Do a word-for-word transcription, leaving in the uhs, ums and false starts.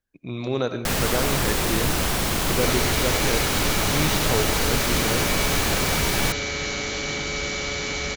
'n Monat in die Vergangenheit gehen und dann wirklich Sachen halt nicht taugen, weißt du, wie ich meine?